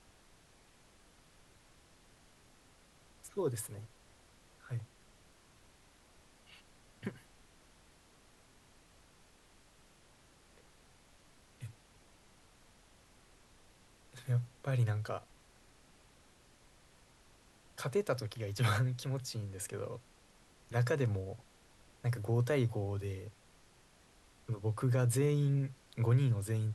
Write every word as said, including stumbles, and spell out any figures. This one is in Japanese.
そうですね。はい。やっぱりなんか、勝てた時が一番気持ちいいんですけど、中でも、なんかご対ごで、その僕が全員、ごにんを全員